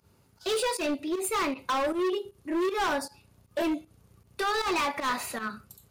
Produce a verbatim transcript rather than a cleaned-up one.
Ellos empiezan a oír ruidos en toda la casa.